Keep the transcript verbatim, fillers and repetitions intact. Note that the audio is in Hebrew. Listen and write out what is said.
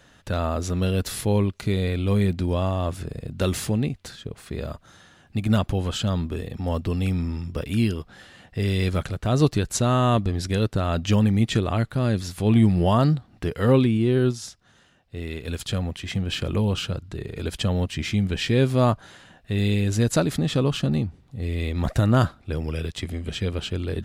הייתה זמרת פולק לא ידועה ודלפונית שהופיעה, נגנה פה ושם במועדונים בעיר, וההקלטה הזאת יצאה במסגרת ה-Joni Mitchell Archives Volume אחת, The Early Years, אלף תשע מאות שישים ושלוש עד אלף תשע מאות שישים ושבע, זה יצא לפני שלוש שנים, מתנה ליום הולדת שבעים ושבע של